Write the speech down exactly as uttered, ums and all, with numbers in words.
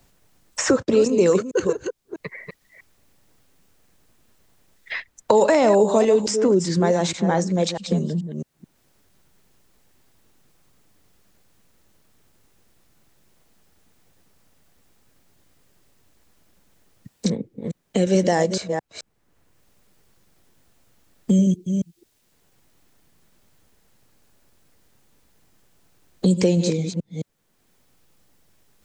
Surpreendeu. Ou é, ou Hollywood Studios, mas acho que mais do Magic Kingdom. É verdade. Hum, entendi.